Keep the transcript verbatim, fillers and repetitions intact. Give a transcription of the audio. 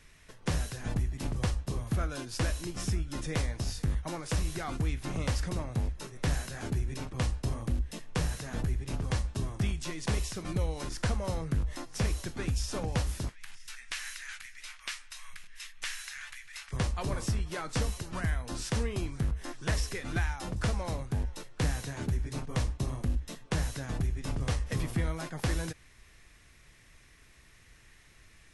Fellas, let me see you dance. I wanna see y'all wave your hands. Come on. D Js, make some noise. Come on, take the bass off. I wanna see y'all jump around, scream, let's get loud. Come on. If you're feeling like I'm feeling it.